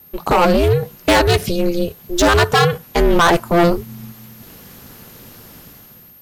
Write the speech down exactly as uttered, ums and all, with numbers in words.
Colin e ha due figli, Jonathan e Michael.